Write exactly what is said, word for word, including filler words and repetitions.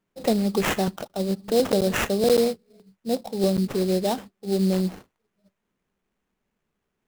gufatanya gushaka abatoza bashoboye no kubongerera ubumenyi